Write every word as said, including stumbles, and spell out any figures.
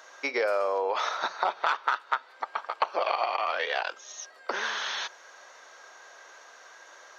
Here we go. Oh, yes.